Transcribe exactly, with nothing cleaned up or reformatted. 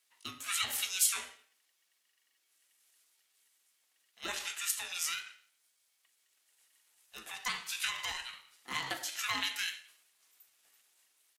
de plusieurs finitions. Moi, je l'ai customisé. On compte un petit cœur d'œil, une particularité.